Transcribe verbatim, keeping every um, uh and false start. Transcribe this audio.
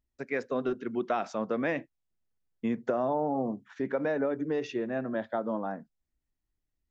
essa questão da tributação também. Então, fica melhor de mexer, né, no mercado online.